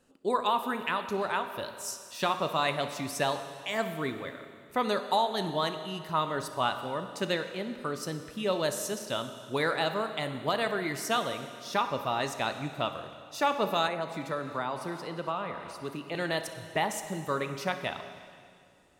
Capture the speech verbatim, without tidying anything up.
or offering outdoor outfits. Shopify helps you sell everywhere. From their all-in-one e-commerce platform to their in-person P O S system, wherever and whatever you're selling, Shopify's got you covered. Shopify helps you turn browsers into buyers with the internet's best converting checkout.